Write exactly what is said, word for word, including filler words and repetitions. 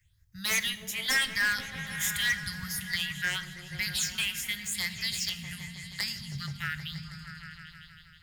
Merit ꯖꯤꯂꯥꯗ booster dose ꯂꯩꯕ vaccination ꯁꯦꯟꯇꯔꯁꯤꯡꯗꯨ ꯑꯩ ꯎꯕ ꯄꯥꯝꯃꯤ꯫